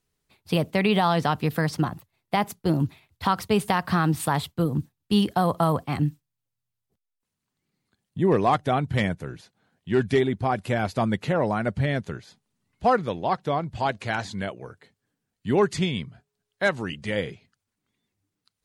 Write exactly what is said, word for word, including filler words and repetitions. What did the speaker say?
to get thirty dollars off your first month. That's Boom. Talkspace.com slash boom. B O O M. You are Locked On Panthers, your daily podcast on the Carolina Panthers. Part of the Locked On Podcast Network. Your team every day.